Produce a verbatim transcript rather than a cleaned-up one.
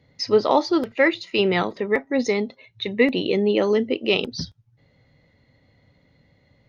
She was also the first female to represent Djibouti in the Olympic Games.